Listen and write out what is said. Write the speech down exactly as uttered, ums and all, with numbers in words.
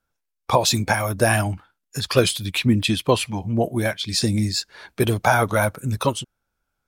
passing power down as close to the community as possible. And what we're actually seeing is a bit of a power grab and the constant